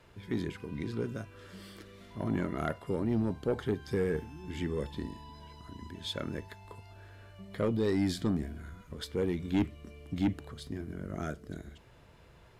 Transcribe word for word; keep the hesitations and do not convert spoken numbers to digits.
fizičkog izgleda. On je onako, on je imao pokrete životinje. On je bio sam nekako, kao da je izlomljena, u stvari gib, gibkost, nije nevjerojatna.